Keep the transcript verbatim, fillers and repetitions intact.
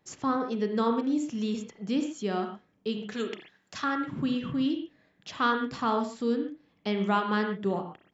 found in the nominees' list this year include Tan Hwee Hwee, Cham Tao Soon and Raman Daud.